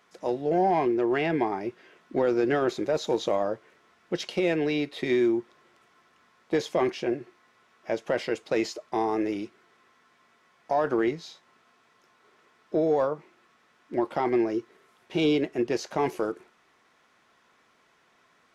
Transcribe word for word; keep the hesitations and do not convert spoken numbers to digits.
along the rami where the nerves and vessels are, which can lead to dysfunction as pressure is placed on the arteries, or more commonly pain and discomfort